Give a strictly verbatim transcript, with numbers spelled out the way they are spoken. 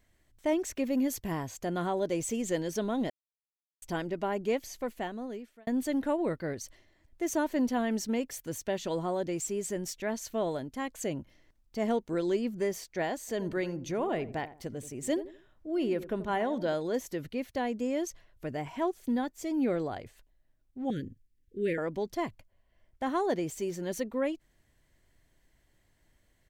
Thanksgiving has passed and the holiday season is among us. It's time to buy gifts for family, friends, and coworkers. This oftentimes makes the special holiday season stressful and taxing. To help relieve this stress and bring joy back to the season, we have compiled a list of gift ideas for the health nuts in your life. one. Wearable tech. The holiday season is a great